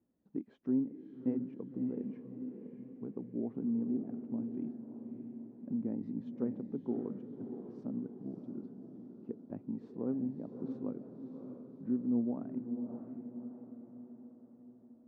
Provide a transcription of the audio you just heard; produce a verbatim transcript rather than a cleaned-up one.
to the extreme edge of the ledge, where the water nearly lapped my feet, and gazing straight up the gorge at the sunlit waters, kept backing slowly up the slope, driven away